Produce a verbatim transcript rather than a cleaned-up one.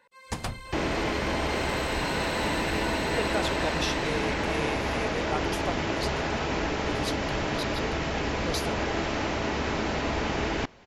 Nel caso capisci che, che l'auto sta in questa, risulta questa, questa